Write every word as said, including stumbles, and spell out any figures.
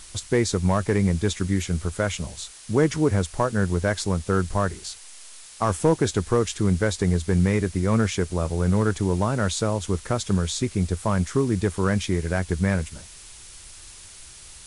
Space of marketing and distribution professionals, Wedgwood has partnered with excellent third parties. Our focused approach to investing has been made at the ownership level in order to align ourselves with customers seeking to find truly differentiated active management.